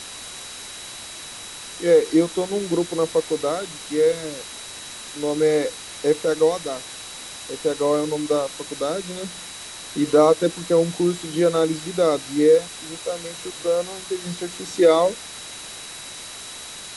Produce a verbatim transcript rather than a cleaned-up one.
É, eu tô num grupo na faculdade que é, o nome é F H O Data. F H O é o nome da faculdade, né? E Data é porque é um curso de análise de dados, e é justamente usando a inteligência artificial